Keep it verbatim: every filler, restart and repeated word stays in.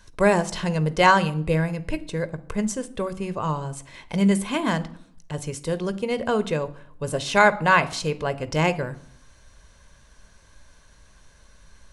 breast hung a medallion bearing a picture of Princess Dorothy of Oz, and in his hand, as he stood looking at Ojo, was a sharp knife shaped like a dagger.